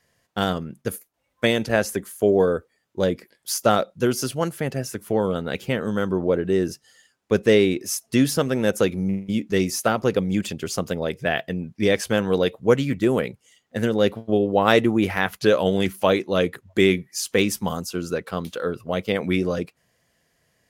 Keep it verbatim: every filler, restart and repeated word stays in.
um, the Fantastic Four like stop. There's this one Fantastic Four run. I can't remember what it is, but they do something that's like they stop like a mutant or something like that. And the X-Men were like, "What are you doing?" And they're like, "Well, why do we have to only fight like big space monsters that come to Earth? Why can't we like